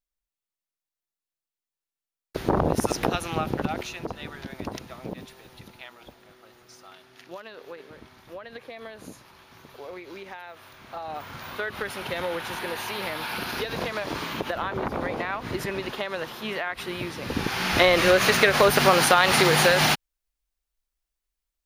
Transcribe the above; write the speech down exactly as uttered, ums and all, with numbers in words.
This is Cousin Love Production. Today we're doing a Ding Dong Ditch. We have two cameras. We're gonna place this sign. One of the, wait, wait. One of the cameras, we we have a third-person camera, which is gonna see him. The other camera that I'm using right now is gonna be the camera that he's actually using. And let's just get a close-up on the sign and see what it says.